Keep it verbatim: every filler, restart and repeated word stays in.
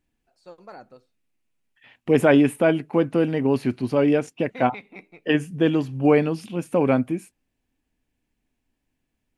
Son baratos. Pues ahí está el cuento del negocio. ¿Tú sabías que acá es de los buenos restaurantes?